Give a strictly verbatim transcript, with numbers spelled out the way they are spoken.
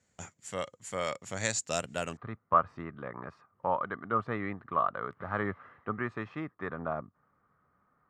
för, för, för hästar där de trippar sidlänges. Och de, de ser ju inte glada ut. Det här är ju, de bryr sig skit i den där